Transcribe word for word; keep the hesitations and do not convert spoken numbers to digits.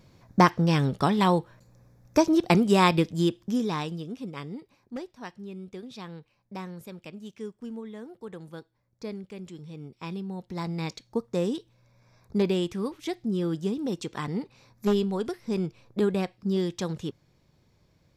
bạt ngàn cỏ lau. Các nhiếp ảnh gia được dịp ghi lại những hình ảnh mới thoạt nhìn tưởng rằng đang xem cảnh di cư quy mô lớn của động vật trên kênh truyền hình Animal Planet quốc tế. Nơi đây thu hút rất nhiều giới mê chụp ảnh vì mỗi bức hình đều đẹp như trong thiệp.